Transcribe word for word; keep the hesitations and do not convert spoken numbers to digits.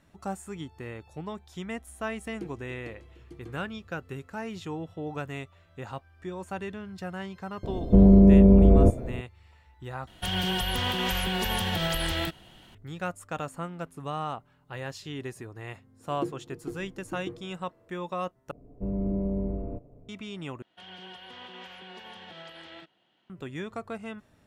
かすぎて、この鬼滅祭前後で何かでかい情報がね、発表されるんじゃないかなと思っておりますね。いや、にがつからさんがつは怪しいですよね。さあ、そして続いて最近発表があった ティービー によるなんと遊郭編